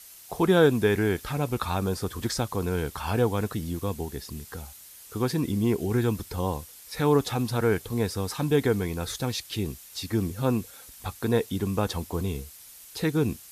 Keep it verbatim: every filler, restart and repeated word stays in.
코리아연대를 탄압을 가하면서 조직사건을 가하려고 하는 그 이유가 뭐겠습니까? 그것은 이미 오래전부터 세월호 참사를 통해서 삼백여 명이나 수장시킨 지금 현 박근혜 이른바 정권이 최근